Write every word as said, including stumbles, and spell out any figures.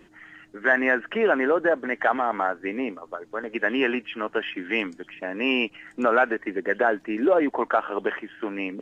ואני אזכיר, אני לא יודע בני כמה המאזינים, אבל בוא נגיד, אני יליד שנות ה-שבעים, וכשאני נולדתי וגדלתי, לא היו כל כך הרבה חיסונים,